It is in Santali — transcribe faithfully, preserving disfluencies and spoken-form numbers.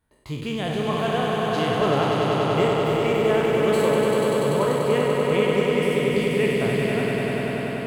ᱴᱷᱤᱠᱤᱧ ᱟᱸᱡᱚᱢ ᱟᱠᱟᱫᱟ ᱡᱮ ᱦᱚᱞᱟ ᱰᱮᱞ ᱫᱷᱤᱨᱤ ᱨᱮᱭᱟᱜ ᱞᱚᱥᱚᱫ ᱢᱚᱬᱮ ᱜᱮᱞ ᱯᱮ ᱰᱤᱜᱨᱤ ᱥᱮᱱᱴᱤᱜᱨᱮᱰ ᱛᱟᱦᱮᱸ ᱠᱟᱱᱟ?